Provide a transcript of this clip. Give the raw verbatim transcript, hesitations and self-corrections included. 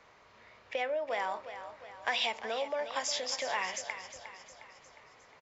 Very well. I have no more questions to ask.